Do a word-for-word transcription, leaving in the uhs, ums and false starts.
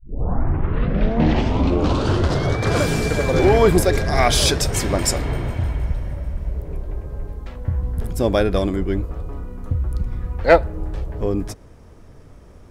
Oh, ich muss weg. Ah, shit. Zu langsam. Jetzt sind wir beide down im Übrigen. Ja. Und